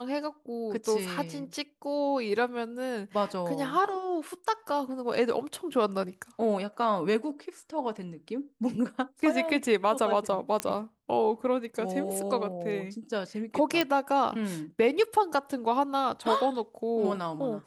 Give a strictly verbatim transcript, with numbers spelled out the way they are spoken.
해갖고 또 사진 그치. 찍고 이러면은 그냥 맞아. 하루 후딱 가. 그런 거 애들 엄청 좋아한다니까. 어, 약간 외국 힙스터가 된 느낌? 뭔가 그지, 서양 그지. 맞아, 힙스터가 된 맞아, 느낌? 맞아. 어, 그러니까 재밌을 것 같아. 오, 진짜 재밌겠다. 거기에다가 응. 메뉴판 같은 거 하나 적어놓고, 어머나, 어, 어머나.